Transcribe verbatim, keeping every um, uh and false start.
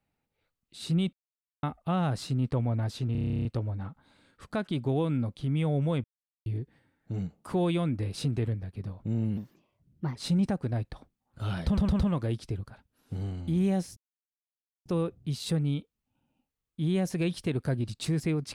死にああ死にともな死にともな深きご恩の君を思えばという句を読んで死んでるんだけど、うんまあ、死にたくないと、はい、殿が生きてるから、うん、家康と一緒に家康が生きてる限り忠誠を誓